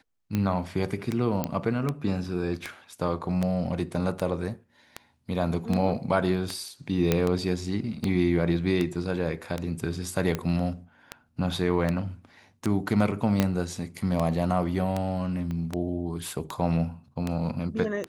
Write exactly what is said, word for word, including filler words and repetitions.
No, fíjate que lo apenas lo pienso, de hecho, estaba como ahorita en la tarde mirando como Ujú. varios videos y así, y vi varios videitos allá de Cali, entonces estaría como, no sé, bueno, ¿tú qué me recomiendas? ¿Eh, ¿Que me vaya en avión, en bus o cómo? Como en pe- Bien,